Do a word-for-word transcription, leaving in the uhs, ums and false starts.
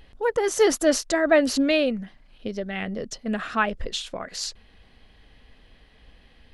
"What does this disturbance mean?" he demanded in a high-pitched voice.